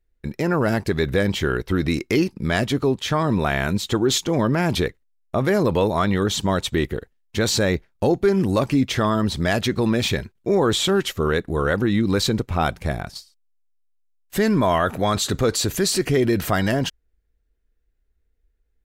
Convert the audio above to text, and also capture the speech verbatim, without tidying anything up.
An interactive adventure through the eight magical charm lands to restore magic. Available on your smart speaker. Just say, "Open Lucky Charms Magical Mission," or search for it wherever you listen to podcasts. Finmark wants to put sophisticated financial